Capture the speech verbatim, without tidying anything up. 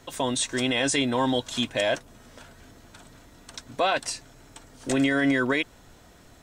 phone screen as a normal keypad, but when you're in your radio